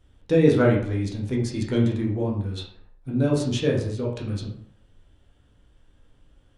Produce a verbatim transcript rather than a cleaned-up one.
Day is very pleased and thinks he's going to do wonders, and Nelson shares his optimism.